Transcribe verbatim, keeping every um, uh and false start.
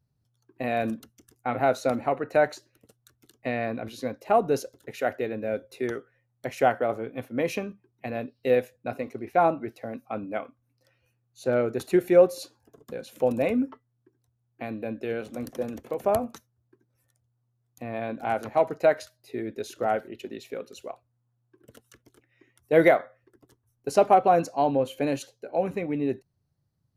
and I have some helper text, and I'm just going to tell this extract data node to extract relevant information, and then if nothing could be found, return unknown. So there's two fields. There's full name, and then there's LinkedIn profile. And I have some helper text to describe each of these fields as well. There we go. The sub pipeline is almost finished. The only thing we need to